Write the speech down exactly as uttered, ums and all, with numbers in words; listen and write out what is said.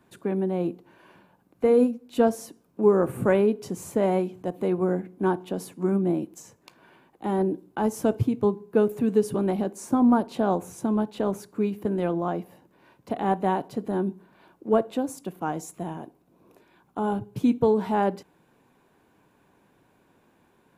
discriminate. They just were afraid to say that they were not just roommates. And I saw people go through this when they had so much else, so much else grief in their life. To add that to them, what justifies that? Uh, people had